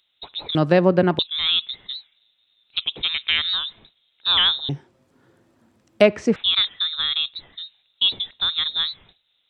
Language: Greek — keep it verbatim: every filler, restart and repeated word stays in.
συνοδεύονταν από έξι